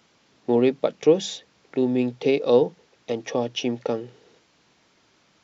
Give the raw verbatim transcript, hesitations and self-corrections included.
Murray Buttrose Lu Ming Teh Earl and Chua Chim Kang